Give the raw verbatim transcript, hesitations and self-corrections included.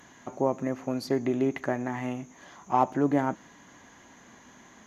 आपको अपने फ़ोन से डिलीट करना है। आप लोग यहाँ